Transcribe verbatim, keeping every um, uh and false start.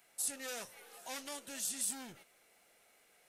Seigneur, au nom de Jésus,